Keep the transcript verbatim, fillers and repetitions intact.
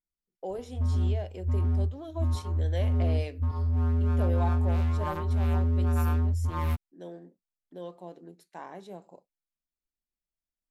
Hoje em dia eu tenho toda uma rotina, né? É, então eu acordo, geralmente eu acordo bem cedo, assim, não, não acordo muito tarde, eu acordo.